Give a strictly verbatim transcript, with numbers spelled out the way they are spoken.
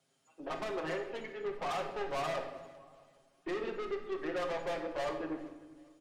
ਬਾਬਾ ਨਰੈਣ ਸਿੰਘ ਜੀ ਨੂੰ ਪਾਸ ਤੋਂ ਬਾਅਦ ਤੇਰੇ ਦੇ ਵਿੱਚ ਡੇਰਾ ਬਾਬਾ ਗੋਪਾਲ ਦੇ ਵਿੱਚ